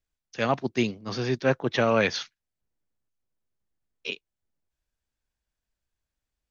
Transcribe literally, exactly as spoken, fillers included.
Se llama Putin. No sé si tú has escuchado eso. Eh,